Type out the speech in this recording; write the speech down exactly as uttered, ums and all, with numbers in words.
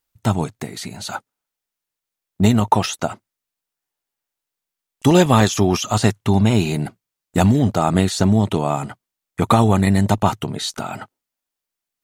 tavoitteisiinsa. Nino Costa. Tulevaisuus asettuu meihin ja muuntaa meissä muotoaan jo kauan ennen tapahtumistaan.